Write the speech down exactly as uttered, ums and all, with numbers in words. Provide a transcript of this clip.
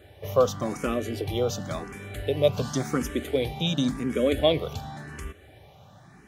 First spoke thousands of years ago, it meant the difference between eating and going hungry.